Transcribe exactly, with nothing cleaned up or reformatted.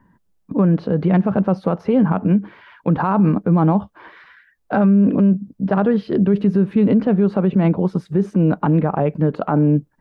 und äh, die einfach etwas zu erzählen hatten und haben immer noch. Ähm, und dadurch, durch diese vielen Interviews habe ich mir ein großes Wissen angeeignet an